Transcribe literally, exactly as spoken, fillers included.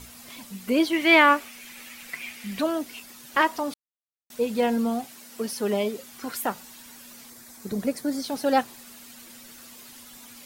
des U V A. Donc, attention également au soleil pour ça. Donc, l'exposition solaire